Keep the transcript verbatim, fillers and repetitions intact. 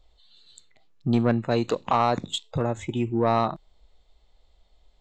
नहीं बन पाई, तो आज थोड़ा फ्री हुआ